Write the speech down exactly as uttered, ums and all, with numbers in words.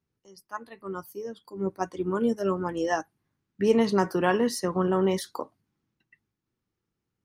Están reconocidos como Patrimonio de la Humanidad, Bienes Naturales según la Unesco.